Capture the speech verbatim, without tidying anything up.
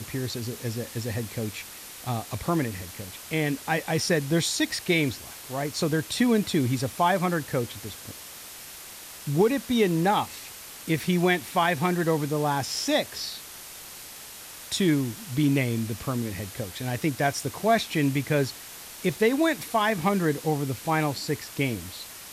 Pierce as a, as a, as a head coach, uh, a permanent head coach. And I, I said, there's six games left, right? So they're two and two. He's a five hundred coach at this point. Would it be enough if he went five hundred over the last six to be named the permanent head coach? And I think that's the question, because if they went five hundred over the final six games,